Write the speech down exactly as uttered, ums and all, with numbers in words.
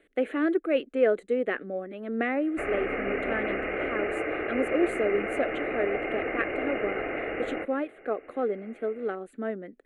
They found a great deal to do that morning, and Mary was late in returning to the house, and was also in such a hurry to get back to her work that she quite forgot Colin until the last moment.